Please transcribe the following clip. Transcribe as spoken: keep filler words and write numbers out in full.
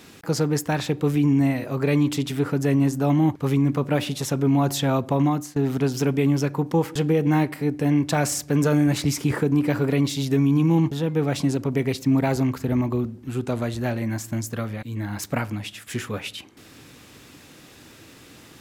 Osoby starsze powinny ograniczyć wychodzenie z domu, powinny poprosić osoby młodsze o pomoc w, w zrobieniu zakupów, żeby jednak ten czas spędzony na śliskich chodnikach ograniczyć do minimum, żeby właśnie zapobiegać tym urazom, które mogą rzutować dalej na stan zdrowia i na sprawność w przyszłości.